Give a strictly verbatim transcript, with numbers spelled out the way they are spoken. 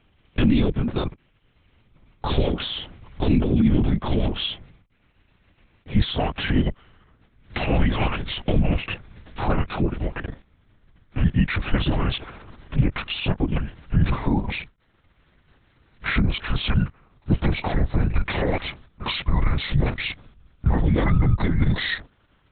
And he opened them. Close, unbelievably close. He saw two tawny eyes, almost predatory looking, and each of his eyes looked separately into hers. She was kissing with those confidently taught, experienced lips, not letting them go loose.